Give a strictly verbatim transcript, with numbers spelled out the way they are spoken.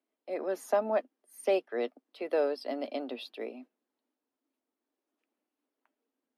It was somewhat sacred to those in the industry.